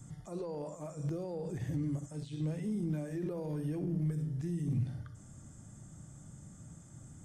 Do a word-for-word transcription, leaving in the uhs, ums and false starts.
على أعدائهم أجمعين إلى يوم الدين.